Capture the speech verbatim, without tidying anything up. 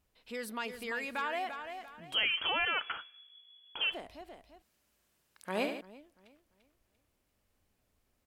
Here's my Here's theory, my about, theory it. about it. Pivot. Pivot. Pivot. Right? Right? Right?